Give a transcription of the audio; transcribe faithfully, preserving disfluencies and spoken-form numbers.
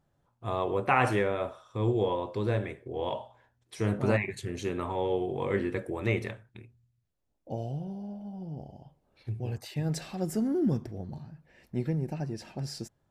呃，我大姐和我都在美国，虽然不在一个哦城市，然后我二姐在国内这样。哦，我的天，差了这么多吗？你跟你大姐差了十。